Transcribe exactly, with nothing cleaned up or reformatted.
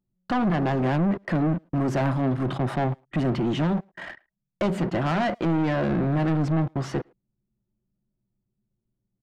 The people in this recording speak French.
tant d'amalgame que Mozart rend votre enfant plus intelligent, et cetera. Et euh, malheureusement pour cette